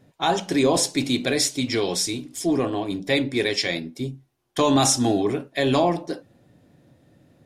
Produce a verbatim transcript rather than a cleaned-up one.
Altri ospiti prestigiosi furono in tempi recenti Thomas More e Lord